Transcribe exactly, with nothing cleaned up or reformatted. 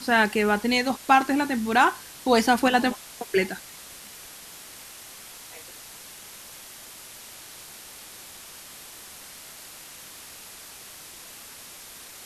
O sea, que va a tener dos partes la temporada, o esa fue la temporada completa.